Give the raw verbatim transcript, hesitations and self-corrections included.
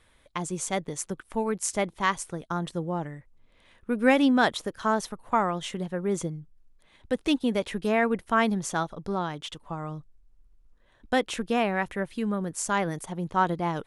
as he said this, looked forward steadfastly onto the water, regretting much that cause for quarrel should have arisen, but thinking that Tregear would find himself obliged to quarrel. But Tregear, after a few moments' silence, having thought it out,